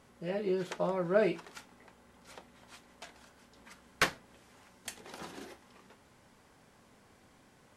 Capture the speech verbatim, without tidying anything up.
That is all right.